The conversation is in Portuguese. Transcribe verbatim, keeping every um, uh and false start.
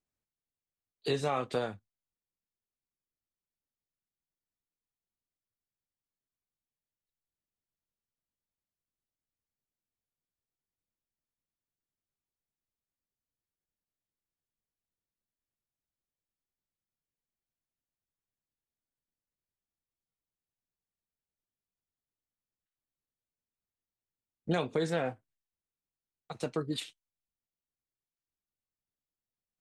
Exato, é. Não, pois é. Até porque, tipo,